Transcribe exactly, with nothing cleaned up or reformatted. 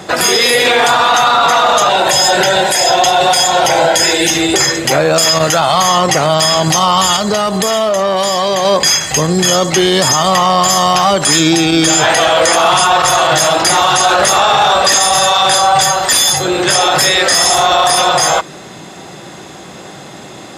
Jai Radha Madhav Kunj Bihari